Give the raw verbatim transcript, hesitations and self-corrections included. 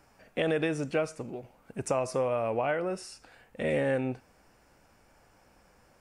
And it is adjustable. It's also uh, wireless, and